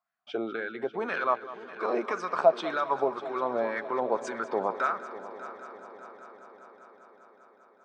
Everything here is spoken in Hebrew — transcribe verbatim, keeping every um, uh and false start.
של ליגת ווינר, אלא היא כזאת אחת שהיא לאבבול וכולם רוצים בטובתה.